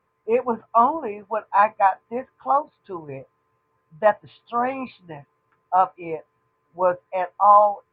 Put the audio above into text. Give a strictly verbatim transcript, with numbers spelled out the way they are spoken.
It was only when I got this close to it that the strangeness of it was at all